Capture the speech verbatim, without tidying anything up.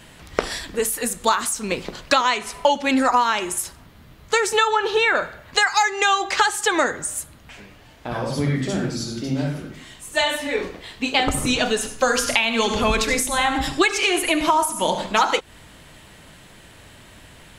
This is blasphemy. Guys, open your eyes. There's no one here. There are no customers. Alice, wait your turn. This is a team effort. Says who? The M C of this first annual poetry slam, which is impossible. Not that